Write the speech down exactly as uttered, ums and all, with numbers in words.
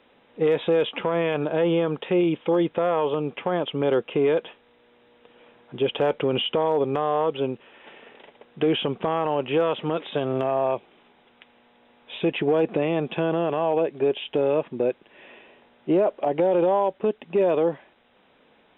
S S Tran A M T three thousand transmitter kit. I just have to install the knobs and do some final adjustments and uh, situate the antenna and all that good stuff. But yep, I got it all put together.